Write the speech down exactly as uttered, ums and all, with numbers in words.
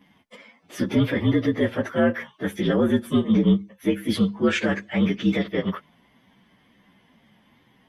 Zudem verhinderte der Vertrag, dass die Lausitzen in den sächsischen Kurstaat eingegliedert werden konnten.